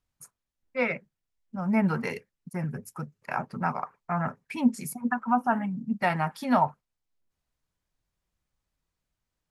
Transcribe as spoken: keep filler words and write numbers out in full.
で、の粘土で全部作って、あとなんか、あの、ピンチ、洗濯バサミみたいな木の